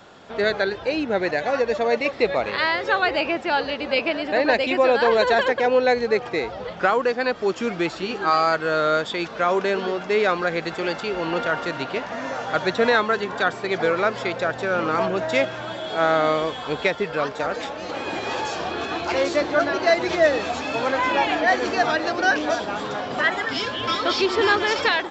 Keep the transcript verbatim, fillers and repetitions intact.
তাহলে এইভাবে দেখাও যাতে সবাই দেখতে পারে। হ্যাঁ সবাই দেখেছে অলরেডি, দেখে নিয়েছে। তাই না, কি বলো তোমরা, চাষটা কেমন লাগছে দেখতে? ক্রাউড এখানে প্রচুর বেশি, আর সেই ক্রাউডের মধ্যেই আমরা হেঁটে চলেছি অন্য চার্চের দিকে। আর পেছনে আমরা যে চার্চ থেকে বেরোলাম সেই চার্চের নাম হচ্ছে ক্যাথিড্রাল চার্চ। তো কৃষ্ণনগরের চার্চ